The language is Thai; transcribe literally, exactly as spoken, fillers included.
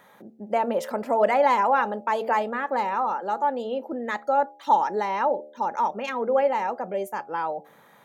damage control ได้แล้วอ่ะมันไปไกลมากแล้วอ่ะแล้วตอนนี้คุณนัทก็ถอนแล้วถอนออกไม่เอาด้วยแล้วกับบริษัทเรา